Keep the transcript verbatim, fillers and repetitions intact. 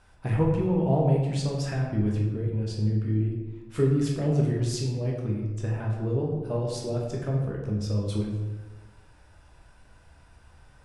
I hope you will all make yourselves happy with your greatness and your beauty, for these friends of yours seem likely to have little else left to comfort themselves with.